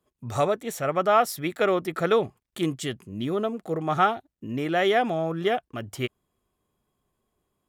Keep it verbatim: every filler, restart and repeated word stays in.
भवति सर्वदा स्वीकरोति खलु किञ्चित् न्यूनं कुर्मः निलयमौल्य मध्ये